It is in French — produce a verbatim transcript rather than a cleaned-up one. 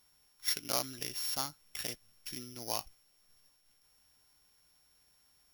Je nomme les Saint-Crépinois.